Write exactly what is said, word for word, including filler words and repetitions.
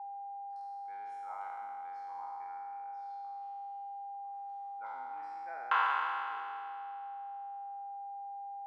per estrarre un complesso materiale diverso. La complessità